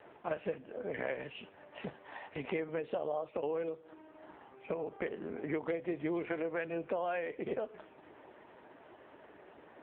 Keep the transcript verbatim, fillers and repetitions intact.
I said, uh, he gave me some last oil, so you get it usually when you die.